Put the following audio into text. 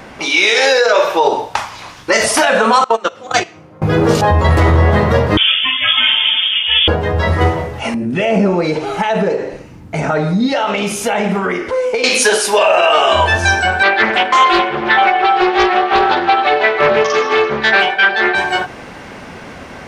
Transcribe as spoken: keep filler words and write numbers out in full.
Beautiful. Let's serve them up on the plate. And there we have it. Our yummy, savoury pizza swirls!